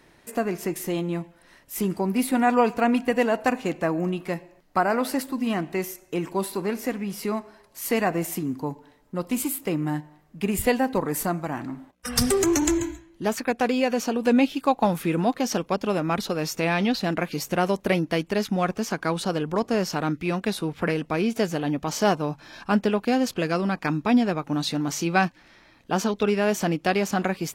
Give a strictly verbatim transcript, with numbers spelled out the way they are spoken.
del sexenio, sin condicionarlo al trámite de la tarjeta única. Para los estudiantes, el costo del servicio será de cinco. Notisistema, Griselda Torres Zambrano. La Secretaría de Salud de México confirmó que hasta el cuatro de marzo de este año se han registrado treinta y tres muertes a causa del brote de sarampión que sufre el país desde el año pasado, ante lo que ha desplegado una campaña de vacunación masiva. Las autoridades sanitarias han registrado